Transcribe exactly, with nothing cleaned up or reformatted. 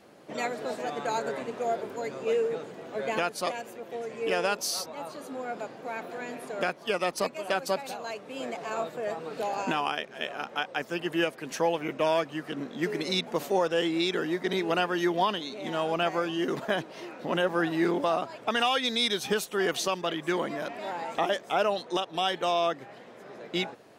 Never supposed to let the dog go through the door before you, or down that's the steps up, before you. Yeah, that's that's just more of a preference. Or that yeah, that's up. That's up to like being the alpha dog. No, I, I I think if you have control of your dog, you can you can eat before they eat, or you can eat whenever you want to eat. Yeah, you know, whenever okay. you, whenever you. Uh, I mean, all you need is history of somebody doing it. Right. I I don't let my dog eat